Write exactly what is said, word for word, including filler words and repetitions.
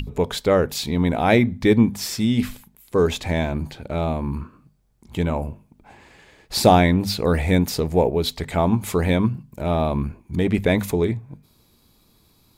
the book starts. I mean, I didn't see firsthand, um, you know, signs or hints of what was to come for him. Um, maybe thankfully.